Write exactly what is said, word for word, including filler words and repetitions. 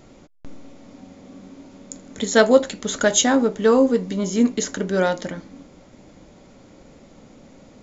При заводке пускача выплевывает бензин из карбюратора.